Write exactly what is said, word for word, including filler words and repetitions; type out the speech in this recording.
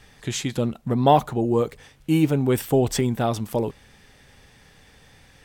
because she's done remarkable work even with fourteen thousand followers.